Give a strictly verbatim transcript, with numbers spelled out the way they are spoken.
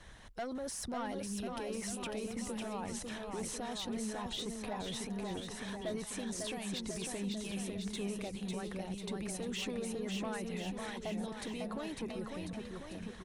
Almost smiling, he gazed straight into her eyes with such an enraptured, caressing mood that it seemed strange to be saying to him, to look at him like that, to be so sure he admired her, and not to be acquainted with him.